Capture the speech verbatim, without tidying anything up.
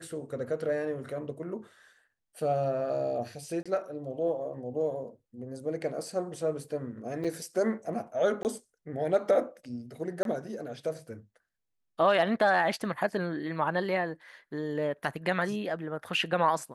وكدكاتره يعني والكلام ده كله. فحسيت لا، الموضوع الموضوع بالنسبه لي كان اسهل بسبب ستيم، مع ان في ستيم انا عارف، بص المعاناه بتاعت دخول الجامعه دي انا عشتها في ستيم. اه يعني انت عشت مرحله المعاناه اللي هي ال- بتاعت الجامعه دي قبل ما تخش الجامعه اصلا.